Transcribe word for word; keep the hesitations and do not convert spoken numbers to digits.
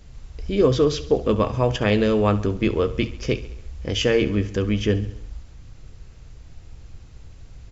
he also spoke about how China wants to build a big cake and share it with the region